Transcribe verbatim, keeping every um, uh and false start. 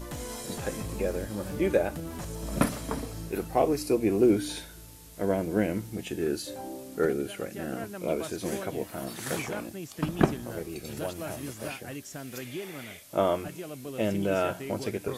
Just tighten it together. And when I do that, it'll probably still be loose around the rim, which it is very loose right now. But obviously there's only a couple of pounds of pressure on it, or maybe even one pound of pressure. Um, and uh, once I get those